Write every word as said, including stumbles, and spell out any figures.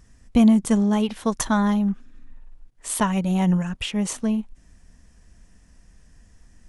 Been a delightful time, sighed Anne rapturously.